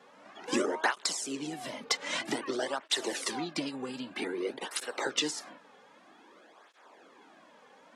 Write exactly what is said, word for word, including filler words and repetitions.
You're about to see the event that led up to the three-day waiting period for the purchase